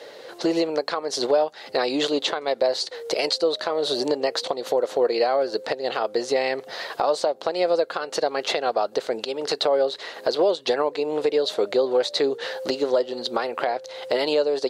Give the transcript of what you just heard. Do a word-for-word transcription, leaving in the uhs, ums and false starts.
Please leave them in the comments as well, and I usually try my best to answer those comments within the next twenty-four to forty-eight hours, depending on how busy I am. I also have plenty of other content on my channel about different gaming tutorials, as well as general gaming videos for Guild Wars two, League of Legends, Minecraft, and any others that